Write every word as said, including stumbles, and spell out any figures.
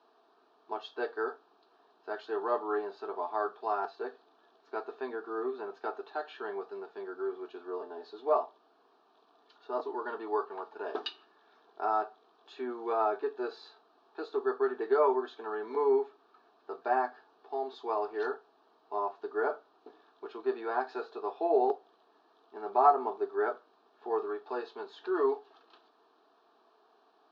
much thicker. It's actually a rubbery instead of a hard plastic. It's got the finger grooves, and it's got the texturing within the finger grooves, which is really nice as well. So that's what we're going to be working with today. Uh, to uh, get this pistol grip ready to go, we're just going to remove the back palm swell here off the grip, which will give you access to the hole in the bottom of the grip for the replacement screw